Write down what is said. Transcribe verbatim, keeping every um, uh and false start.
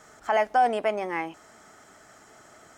คาแรคเตอร์นี้เป็นยังไง